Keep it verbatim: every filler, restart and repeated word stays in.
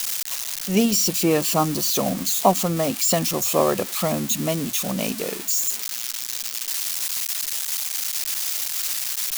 These severe thunderstorms often make Central Florida prone to many tornadoes.